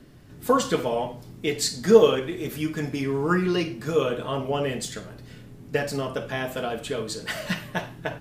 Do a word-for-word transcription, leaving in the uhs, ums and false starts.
First of all, it's good if you can be really good on one instrument. That's not the path that I've chosen.